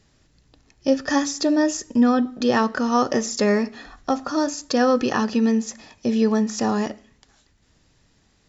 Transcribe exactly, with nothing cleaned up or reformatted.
If customers know the alcohol is there, of course there will be arguments if you won't sell it.